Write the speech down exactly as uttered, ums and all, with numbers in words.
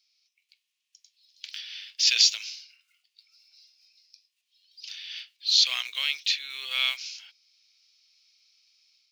system. So I'm going to uh,